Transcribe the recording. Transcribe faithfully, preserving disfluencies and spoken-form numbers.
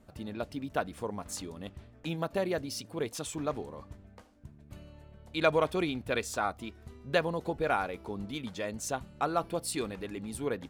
nell'attività di formazione in materia di sicurezza sul lavoro. I lavoratori interessati devono cooperare con diligenza all'attuazione delle misure di